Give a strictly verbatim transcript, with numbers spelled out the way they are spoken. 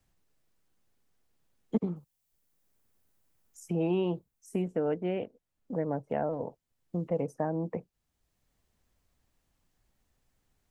Sí, sí, se oye demasiado interesante.